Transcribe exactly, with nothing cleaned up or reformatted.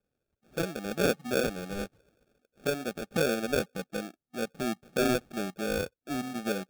undvek